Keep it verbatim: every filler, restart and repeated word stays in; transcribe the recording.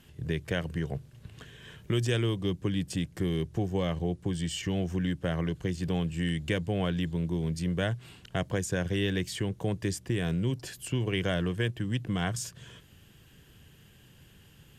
des carburants. Le dialogue politique pouvoir-opposition voulu par le président du Gabon, Ali Bongo Ondimba, après sa réélection contestée en août, s'ouvrira le vingt-huit mars.